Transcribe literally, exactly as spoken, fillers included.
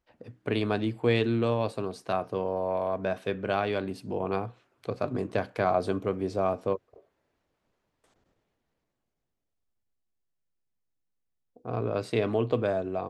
E prima di quello sono stato, vabbè, a febbraio a Lisbona, totalmente a caso, improvvisato. Allora, sì, è molto bella.